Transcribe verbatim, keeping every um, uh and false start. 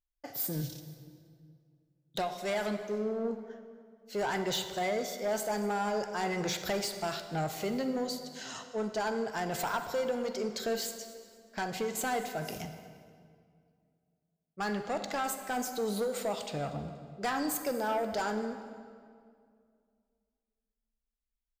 Doch während du für ein Gespräch erst einmal einen Gesprächspartner finden musst und dann eine Verabredung mit ihm triffst, kann viel Zeit vergehen. Meinen Podcast kannst du sofort hören, ganz genau dann,